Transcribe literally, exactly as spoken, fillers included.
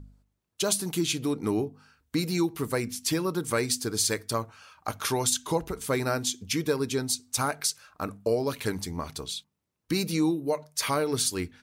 Just in case you don't know, B D O provides tailored advice to the sector across corporate finance, due diligence, tax, and all accounting matters. B D O work tirelessly